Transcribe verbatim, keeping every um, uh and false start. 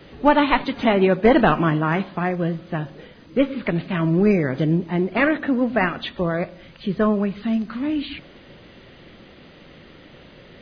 What I have to tell you a bit about my life, I was, uh, this is going to sound weird, and, and Erica will vouch for it. She's always saying, Grace,